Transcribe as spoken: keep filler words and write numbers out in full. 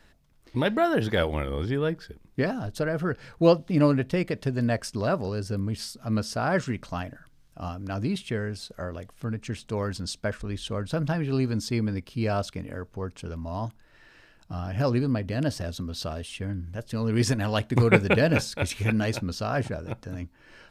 My brother's got one of those. He likes it. Yeah, that's what I've heard. Well, you know, to take it to the next level is a, a massage recliner. Um, now, these chairs are like furniture stores and specialty stores. Sometimes you'll even see them in the kiosk in airports or the mall. Uh, hell, even my dentist has a massage chair, and that's the only reason I like to go to the dentist, because you get a nice massage out of that thing.